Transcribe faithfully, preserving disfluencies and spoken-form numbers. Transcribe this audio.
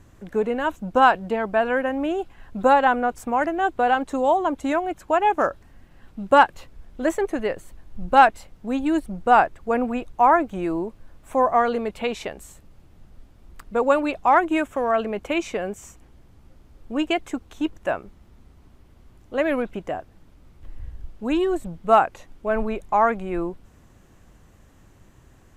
good enough, but they're better than me, but I'm not smart enough, but I'm too old, I'm too young, it's whatever. But, listen to this, but, we use but when we argue for our limitations. But when we argue for our limitations, we get to keep them. Let me repeat that. We use but when we argue